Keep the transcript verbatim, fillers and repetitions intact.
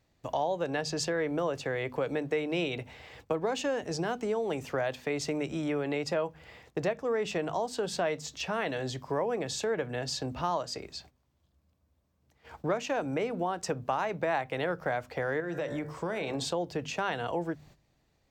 all the necessary military equipment they need. But Russia is not the only threat facing the E U and NATO. The declaration also cites China's growing assertiveness in policies. Russia may want to buy back an aircraft carrier that Ukraine sold to China over